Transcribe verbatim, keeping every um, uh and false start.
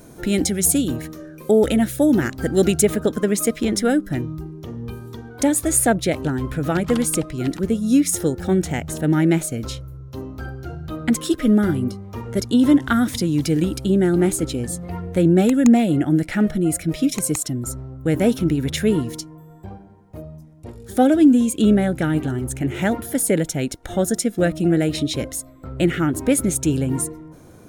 recipient to receive, or in a format that will be difficult for the recipient to open? Does the subject line provide the recipient with a useful context for my message? And keep in mind that even after you delete email messages, they may remain on the company's computer systems where they can be retrieved. Following these email guidelines can help facilitate positive working relationships, enhance business dealings,